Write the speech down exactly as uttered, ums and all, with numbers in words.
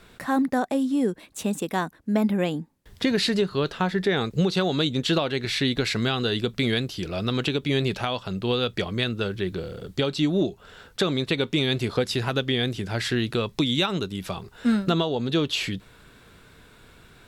com dot a u 前斜杠 mentoring。这个试剂盒它是这样，目前我们已经知道这个是一个什么样的一个病原体了。那么这个病原体它有很多的表面的这个标记物，证明这个病原体和其他的病原体它是一个不一样的地方。嗯，那么我们就取